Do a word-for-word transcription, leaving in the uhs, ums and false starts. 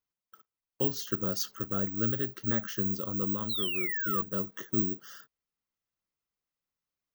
Ulsterbus provide limited connections on the longer route via Belcoo.